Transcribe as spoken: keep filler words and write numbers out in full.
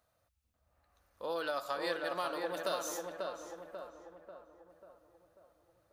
Hola Javier, mi hermano, ¿cómo estás?